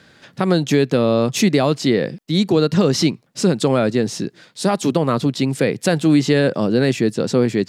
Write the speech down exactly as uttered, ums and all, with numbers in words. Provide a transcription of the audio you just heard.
他们觉得去了解敌国的特性是很重要的一件事，所以他主动拿出经费赞助一些、呃、人类学者、社会学